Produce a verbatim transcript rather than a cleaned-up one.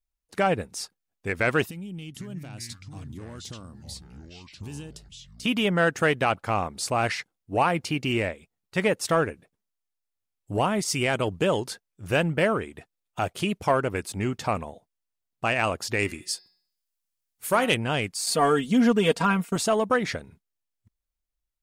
guidance. They have everything you need to invest on your terms. Visit tdameritrade.com slash YTDA to get started. Why Seattle Built, Then Buried, a Key Part of Its New Tunnel, by Alex Davies. Friday nights are usually a time for celebration.